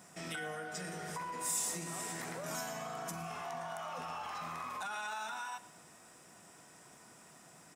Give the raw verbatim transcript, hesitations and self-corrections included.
your defeat.